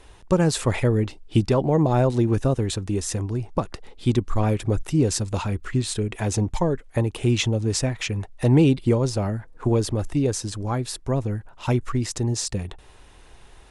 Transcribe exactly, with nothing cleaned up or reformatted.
But as for Herod, he dealt more mildly with others of the assembly, but he deprived Matthias of the high priesthood as in part an occasion of this action, and made Joazar, who was Matthias's wife's brother, high priest in his stead.